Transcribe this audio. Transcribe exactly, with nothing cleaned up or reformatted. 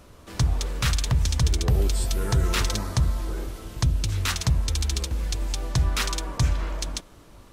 The old stereo.